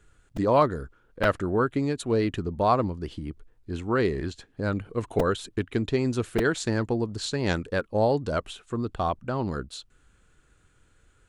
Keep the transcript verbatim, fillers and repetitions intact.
The auger, after working its way to the bottom of the heap, is raised, and, of course, it contains a fair sample of the sand at all depths from the top downwards.